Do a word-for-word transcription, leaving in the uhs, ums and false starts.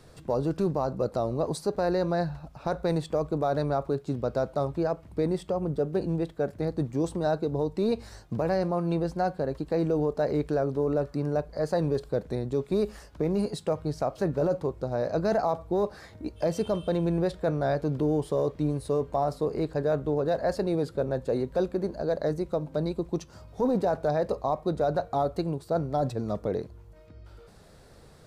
Positive बात बताऊंगा। उससे पहले मैं हर पेनी स्टॉक के बारे में आपको एक चीज़ बताता हूं कि आप पेनी स्टॉक में जब भी इन्वेस्ट करते हैं तो जोश में आके बहुत ही बड़ा अमाउंट निवेश ना करें, कि कई लोग होता है एक लाख दो लाख तीन लाख ऐसा इन्वेस्ट करते हैं, जो कि पेनी स्टॉक के हिसाब से गलत होता है। अगर आपको ऐसी कंपनी में इन्वेस्ट करना है तो दो सौ तीन सौ पाँच सौ एक हज़ार दो हज़ार ऐसे निवेश करना चाहिए। कल के दिन अगर ऐसी कंपनी को कुछ हो भी जाता है तो आपको ज़्यादा आर्थिक नुकसान ना झेलना पड़े।